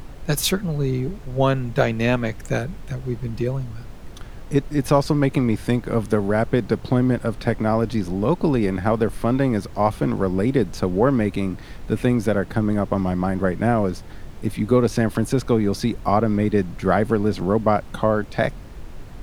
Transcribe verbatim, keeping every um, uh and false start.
That's certainly one dynamic that, that we've been dealing with. It, it's also making me think of the rapid deployment of technologies locally and how their funding is often related to war making. The things that are coming up on my mind right now is if you go to San Francisco, you'll see automated driverless robot car tech